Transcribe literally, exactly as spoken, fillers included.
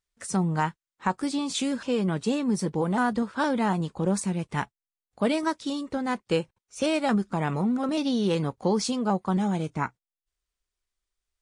クソンが白人州兵のジェームズ・ボナード・ファウラーに殺された。これが起因となって、セーラムからモンゴメリーへの行進が行われた。